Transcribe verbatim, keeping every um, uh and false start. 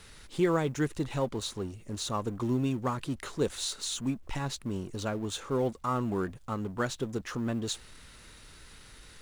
Here I drifted helplessly and saw the gloomy rocky cliffs sweep past me as I was hurled onward on the breast of the tremendous